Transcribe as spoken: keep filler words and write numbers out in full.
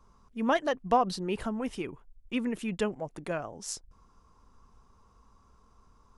You might let Bobs and me come with you, even if you don't want the girls.